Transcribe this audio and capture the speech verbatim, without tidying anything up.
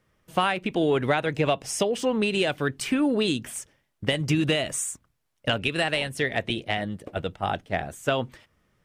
Five people would rather give up social media for two weeks than do this. And I'll give you that answer at the end of the podcast. So